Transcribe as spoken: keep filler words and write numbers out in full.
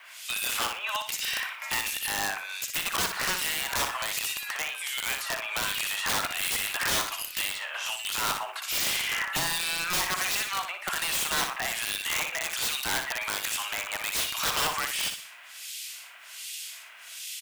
van Nieuwhof. En uh, binnenkort gaan zij een aantal weken twee uur uitzending maken, dus hou dan even in de gaten op deze zondagavond. Uh, maar dat is helemaal niet. We gaan eerst vanavond even een hele interessante uitzending maken van Media Mix, programma over